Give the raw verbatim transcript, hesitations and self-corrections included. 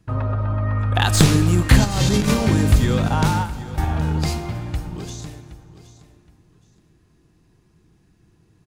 That's when you caught me with your eyes.